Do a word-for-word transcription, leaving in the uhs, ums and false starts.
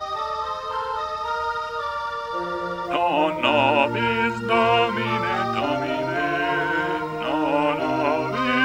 Nobis Domine, Domine.